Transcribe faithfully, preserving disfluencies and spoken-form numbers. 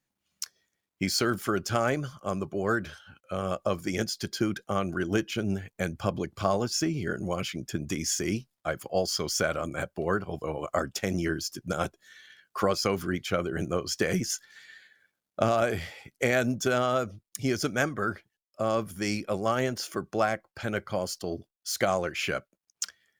He served for a time on the board uh, of the Institute on Religion and Public Policy here in Washington, D C I've also sat on that board, although our ten years did not cross over each other in those days. Uh, and uh, he is a member of the Alliance for Black Pentecostal Scholarship.